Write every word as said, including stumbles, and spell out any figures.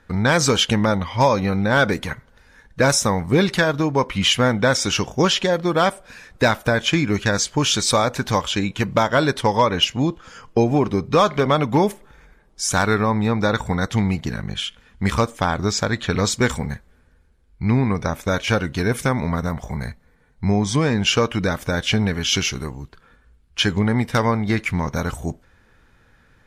نذاش که من ها یا نه بگم. دستم ول کرد و با پیشوند دستشو خوش کرد و رفت دفترچه‌ای رو که از پشت ساعت تاقچه‌ای که بغل تغارش بود آورد و داد به من و گفت سر راه میام در خونتون میگیرمش، میخواد فردا سر کلاس بخونه. نون و دفترچه رو گرفتم اومدم خونه. موضوع انشا تو دفترچه نوشته شده بود: چگونه میتوان یک مادر خوب